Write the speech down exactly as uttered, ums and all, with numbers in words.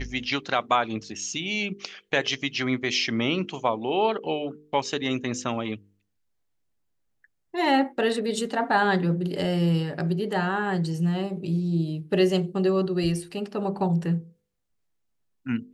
dividir o trabalho entre si? Para dividir o investimento, o valor? Ou qual seria a intenção aí? É, para dividir trabalho, habili- é, habilidades, né? E, por exemplo, quando eu adoeço, quem que toma conta? Hum.